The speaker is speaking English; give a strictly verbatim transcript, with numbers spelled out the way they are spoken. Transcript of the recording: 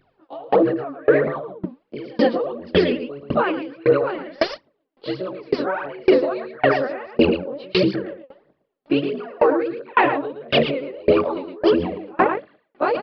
On the contrary, it's a total mystery by his awareness. Just know his rise is what you're asking what you should. Begin your worry, I don't know, by